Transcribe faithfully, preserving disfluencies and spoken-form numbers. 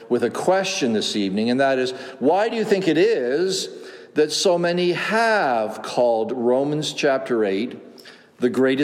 with a question this evening, and that is, why do you think it is that so many have called Romans chapter eight the greatest